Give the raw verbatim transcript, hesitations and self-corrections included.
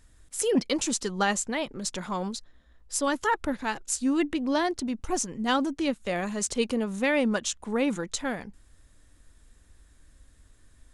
Seemed interested last night, Mister Holmes, so I thought perhaps you would be glad to be present now that the affair has taken a very much graver turn.